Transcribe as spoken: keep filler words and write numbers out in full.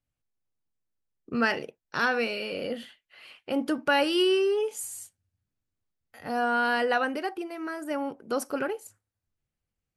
Vale, a ver. ¿En tu país, ah, la bandera tiene más de un- dos colores?